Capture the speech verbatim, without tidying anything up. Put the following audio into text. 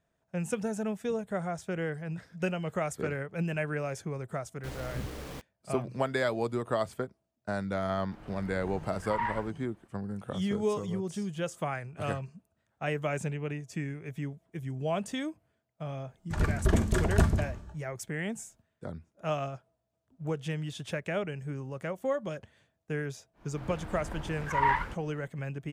And sometimes I don't feel like a CrossFitter, and then I'm a CrossFitter, and then I realize who other CrossFitters are. So um, one day I will do a CrossFit, and um, one day I will pass out and probably puke from doing CrossFit. You will, so you will do just fine. Okay. Um, I advise anybody to, if you if you want to, uh, you can ask me on Twitter at Yao Experience. Done. Uh, what gym you should check out and who to look out for, but there's there's a bunch of CrossFit gyms I would totally recommend to people.